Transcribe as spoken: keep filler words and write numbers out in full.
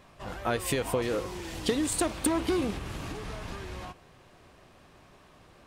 I fear for you. Can you stop talking?